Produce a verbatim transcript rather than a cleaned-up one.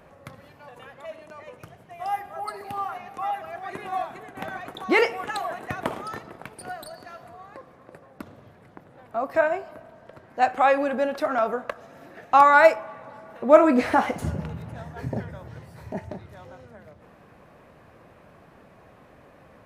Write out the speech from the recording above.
Get it. Okay. That probably would have been a turnover. All right. What do we got?